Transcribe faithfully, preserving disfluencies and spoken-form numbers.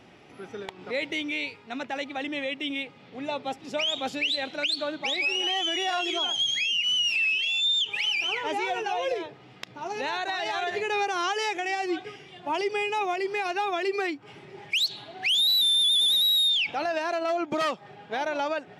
waiting நம்ம தலைக்கு வலிமை வெயிட்டிங் உள்ள ஃபர்ஸ்ட் ஷோ ஃபர்ஸ்ட் இடத்துல வந்து வந்து வெயிட்டிங்லயே வெடி ஆகுது வேற யாருக்கு கிட்ட வேற ஆளே கிடையாது வலிமைனா வலிமை அதான் வலிமை தல வேற லெவல் ப்ரோ வேற லெவல்